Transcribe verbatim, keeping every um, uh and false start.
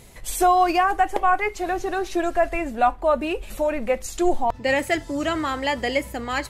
So yeah, that's about it. चलो चलो शुरू करते हैं इस ब्लॉग को अभी, before it gets too hot. दरअसल पूरा मामला दलित समाज